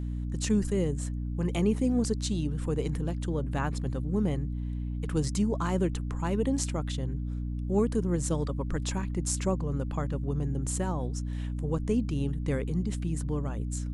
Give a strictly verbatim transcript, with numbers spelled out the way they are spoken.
The truth is, when anything was achieved for the intellectual advancement of women, it was due either to private instruction or to the result of a protracted struggle on the part of women themselves for what they deemed their indefeasible rights.